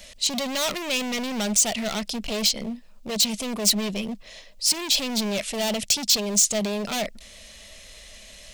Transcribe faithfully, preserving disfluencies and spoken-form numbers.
She did not remain many months at her occupation, which I think was weaving, soon changing it for that of teaching and studying art.